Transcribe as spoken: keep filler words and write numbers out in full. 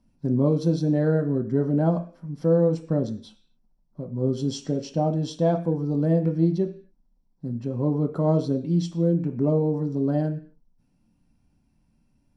Then Moses and Aaron were driven out from Pharaoh's presence. But Moses stretched out his staff over the land of Egypt, and Jehovah caused an east wind to blow over the land,